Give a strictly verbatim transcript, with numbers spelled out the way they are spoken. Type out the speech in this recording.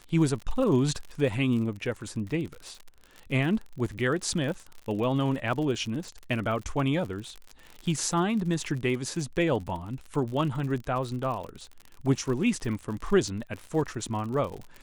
He was opposed to the hanging of Jefferson Davis, and with Gerrit Smith, a well-known abolitionist, and about twenty others, he signed Mister Davis's bail bond for one hundred thousand dollars, which released him from prison at Fortress Monroe